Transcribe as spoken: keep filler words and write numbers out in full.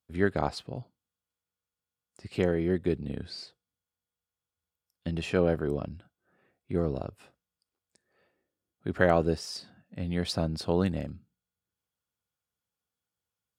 of your gospel, to carry your good news, and to show everyone your love. We pray all this in your Son's holy name.